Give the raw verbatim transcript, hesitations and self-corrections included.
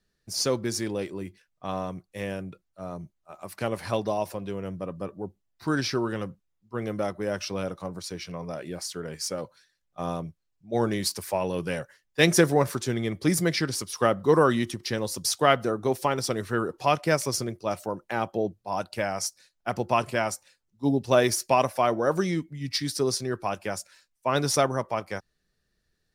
so busy lately, um, and um, I've kind of held off on doing them, but but we're pretty sure we're going to bring him back. We actually had a conversation on that yesterday, so um, more news to follow there. Thanks, everyone, for tuning in. Please make sure to subscribe. Go to our YouTube channel, subscribe there. Go find us on your favorite podcast listening platform, Apple Podcast, Apple Podcast, Google Play, Spotify, wherever you, you choose to listen to your podcast. Find the Cyber Hub Podcast.